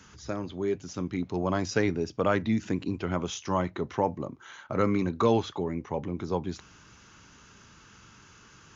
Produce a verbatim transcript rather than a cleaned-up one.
sounds weird to some people when I say this, but I do think Inter have a striker problem. I don't mean a goal scoring problem, because obviously